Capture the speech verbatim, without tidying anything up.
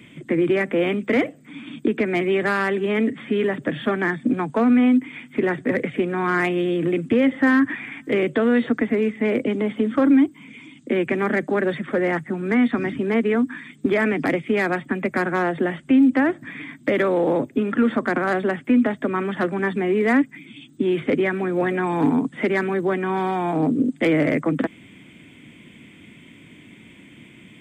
pediría que entre y que me diga alguien si las personas no comen, si, las, si no hay limpieza, eh, todo eso que se dice en ese informe, eh, que no recuerdo si fue de hace un mes o mes y medio, ya me parecía bastante cargadas las tintas, pero incluso cargadas las tintas tomamos algunas medidas y sería muy bueno, sería muy bueno eh, contra